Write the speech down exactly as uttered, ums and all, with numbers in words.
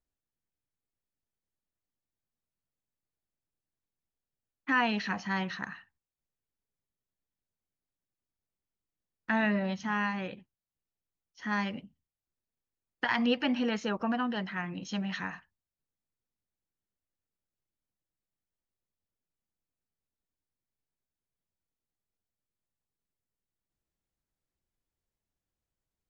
ใช่ค่ะใช่ค่ะเออใช่ใช่แต่อันนี้เป็นเทเลเซลก็ไม่ต้องเดินทางนี่ใช่ไหมคะ